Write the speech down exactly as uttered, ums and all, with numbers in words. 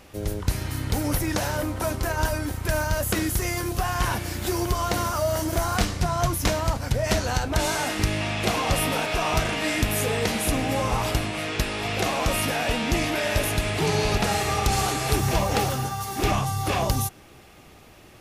Uusi lämpö täyttää sisimpää. Jumala on rakkaus ja elämä. Taas mä tarvitsen sua. Taas jäin nimes huutamaan. Kuka on rakkaus?